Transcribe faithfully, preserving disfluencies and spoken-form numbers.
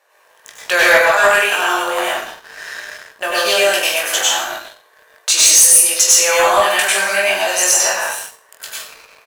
During a party on a whim, no healing came for John. Jesus needed to stay alone after learning of his death.